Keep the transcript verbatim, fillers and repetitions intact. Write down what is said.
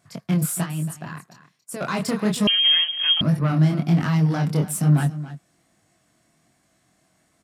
and science-backed. So I took ritual with Roman, and I loved it so much.